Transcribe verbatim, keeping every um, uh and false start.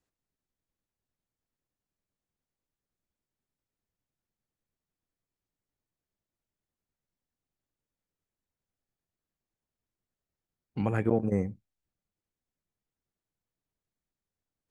امال هجيبه منين؟